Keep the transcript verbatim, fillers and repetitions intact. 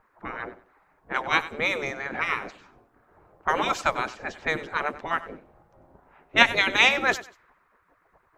Fine. And what meaning it has. For most of us, it seems unimportant. Yet your name is